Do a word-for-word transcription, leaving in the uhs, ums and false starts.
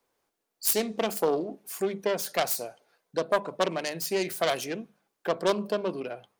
Sempre fou fruita escassa, de poca permanència i fràgil, que prompte madura.